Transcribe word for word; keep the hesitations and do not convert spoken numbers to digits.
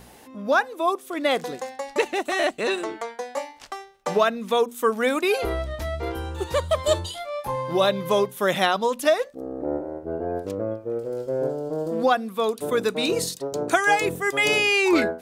One vote for Nedley. One vote for Rudy. One vote for Hamilton. One vote for the Beast. Hooray for me!